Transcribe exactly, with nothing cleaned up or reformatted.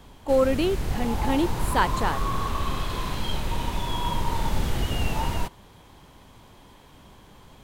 कोरडी ठणठणीत साचार.